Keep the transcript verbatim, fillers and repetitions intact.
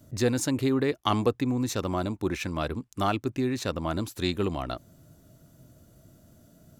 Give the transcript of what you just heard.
ജനസംഖ്യയുടെ അമ്പത്തിമൂന്ന് ശതമാനം പുരുഷന്മാരും നാല്പത്തിയേഴ് ശതമാനം സ്ത്രീകളുമാണ്.